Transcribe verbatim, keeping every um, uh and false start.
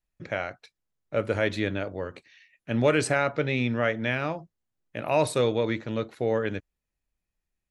impact of the Hygieia network and what is happening right now, and also what we can look for in the